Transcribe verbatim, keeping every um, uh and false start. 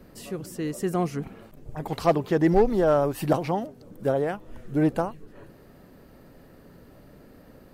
sur ces, ces enjeux. Un contrat, donc il y a des mômes, il y a aussi de l'argent derrière, de l'État.